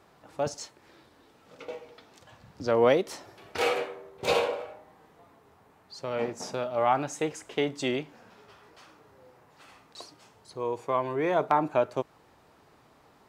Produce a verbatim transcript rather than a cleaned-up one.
First, the weight. So it's uh, around six kilograms. So from rear bumper to